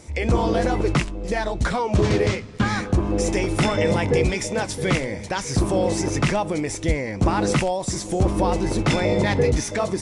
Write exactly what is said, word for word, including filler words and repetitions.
And all that other that'll come with it. Stay frontin' like they mixed nuts fan. That's as false as a government scam. About as false as forefathers who claim that they discovered